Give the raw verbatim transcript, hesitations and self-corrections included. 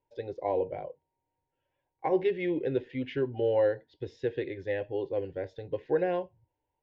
is all about. I'll give you in the future more specific examples of investing, but for now,